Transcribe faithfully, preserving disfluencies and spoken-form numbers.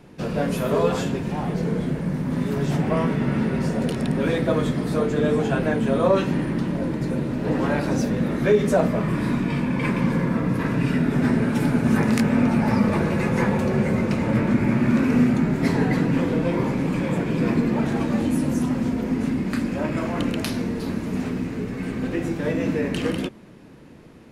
שתיים שלוש, תביא לי כמה שקופסאות של אגו, שעתיים שלוש, והיא צפה.